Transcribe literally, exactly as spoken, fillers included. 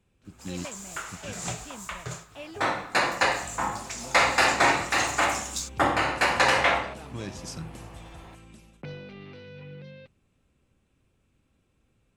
El M es siempre el único. Ouais, c'est ça.